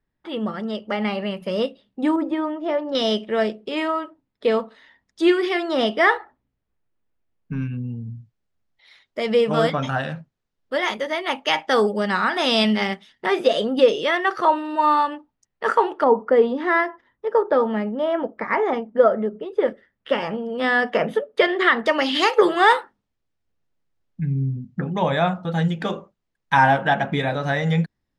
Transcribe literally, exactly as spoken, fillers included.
Thì mở nhạc bài này mình sẽ du dương theo nhạc rồi yêu kiểu chill theo nhạc á. Ừm, Tại vì tôi với còn thấy với lại tôi thấy là ca từ của nó nè là nó giản dị á, nó không ờ, nó không cầu kỳ ha. Cái câu từ mà nghe một cái là gợi được cái sự cảm ờ, cảm xúc chân thành trong bài hát luôn á. ừm, đúng rồi á, tôi thấy những câu à đặc, đặc biệt là tôi thấy những